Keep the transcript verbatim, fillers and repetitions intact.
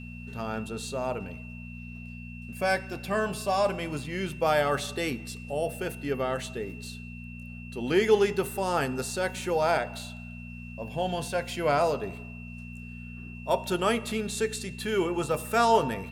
times as sodomy. In fact, the term sodomy was used by our states, all fifty of our states, to legally define the sexual acts of homosexuality. Up to nineteen sixty-two, it was a felony